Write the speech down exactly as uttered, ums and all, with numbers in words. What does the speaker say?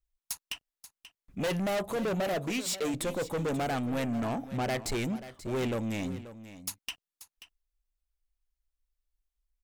Medna okombe mar abich ei tok okombe mar ang'wen no marateng' welo ng'eny.